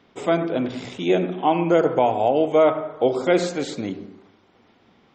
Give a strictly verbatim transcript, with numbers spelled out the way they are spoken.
vind in geen ander behalwe Augustus nie.